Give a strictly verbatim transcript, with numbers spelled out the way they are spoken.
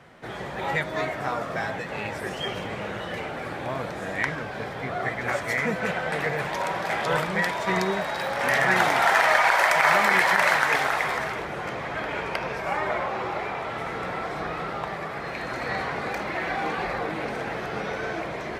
I can't believe how bad the A's are taking. Oh, dang. They'll just keep picking up games. They're going to one, two, three. How many pitches did it?